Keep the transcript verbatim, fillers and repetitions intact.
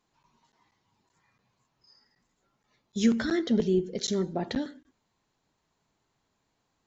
You can't believe it's not butter?